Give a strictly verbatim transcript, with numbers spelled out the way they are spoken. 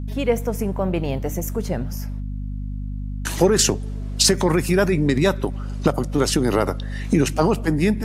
corregir estos inconvenientes. Escuchemos. Por eso, se corregirá de inmediato la facturación errada y los pagos pendientes